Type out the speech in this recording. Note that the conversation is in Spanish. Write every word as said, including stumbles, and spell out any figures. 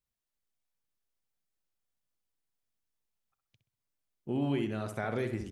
Uy, no, está re difícil.